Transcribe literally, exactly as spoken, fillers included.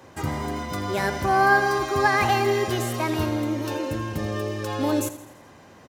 Ja polkua entistä mennen mun